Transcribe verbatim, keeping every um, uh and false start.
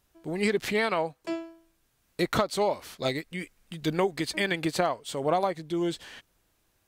But when you hit a piano, it cuts off. Like it, you, you, the note gets in and gets out. So what I like to do is